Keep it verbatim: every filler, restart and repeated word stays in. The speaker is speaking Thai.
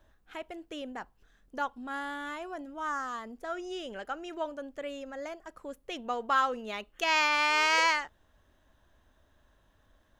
ให้เป็นธีมแบบดอกไม้หวานๆเจ้าหญิงแล้วก็มีวงดนตรีมาเล่นอะคูสติกเบาๆอย่างเงี้ยแก